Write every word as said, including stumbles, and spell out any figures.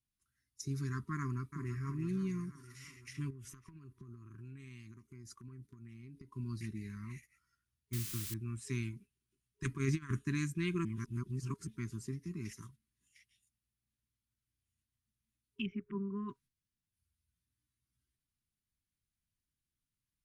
Si fuera para una pareja mía, me gusta como el color negro, que es como imponente, como seriedad. Entonces, no sé, te puedes llevar tres negros, mis rocks pesos se interesa. Y si pongo